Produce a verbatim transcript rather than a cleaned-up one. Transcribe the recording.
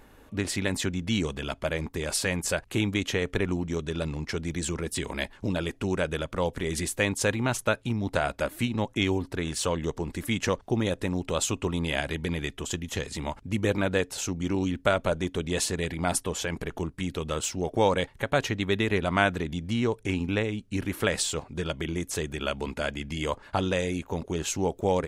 del silenzio di Dio, dell'apparente assenza, che invece è preludio dell'annuncio di risurrezione, una lettura della propria esistenza rimasta immutata fino e oltre il soglio pontificio, come ha tenuto a sottolineare Benedetto sedicesimo. Di Bernadette Soubirous il Papa ha detto di essere rimasto sempre colpito dal suo cuore, capace di vedere la Madre di Dio e in lei il riflesso della bellezza e della bontà di Dio. A lei, con quel suo cuore